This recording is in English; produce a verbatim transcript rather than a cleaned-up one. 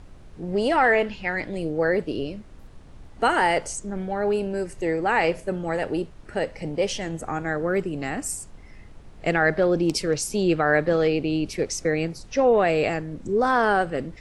we are inherently worthy, but the more we move through life, the more that we put conditions on our worthiness and our ability to receive, our ability to experience joy and love and